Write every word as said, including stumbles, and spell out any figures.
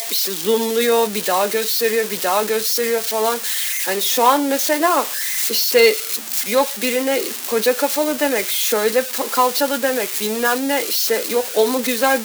işte zoomluyor, bir daha gösteriyor, bir daha gösteriyor falan. Hani şu an mesela işte yok birine koca kafalı demek, şöyle kalçalı demek, bilmem ne, işte yok o mu güzel